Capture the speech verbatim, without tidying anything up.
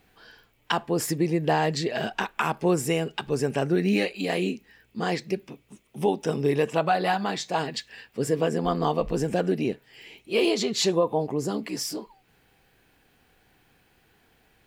a possibilidade, a, a aposent, aposentadoria, e aí, mais depois, voltando ele a trabalhar, mais tarde, você fazer uma nova aposentadoria. E aí a gente chegou à conclusão que isso